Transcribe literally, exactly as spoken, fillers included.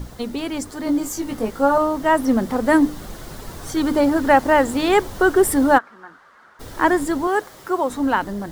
बे रेस्टुरेन्टनि सिबिथायखौ गाज्रि मोनथारदों। सिबिथाय होग्राफ्रा जेबो गोसो होआखैमोन आरो जोबोद गोबाव सम लादोंमोन।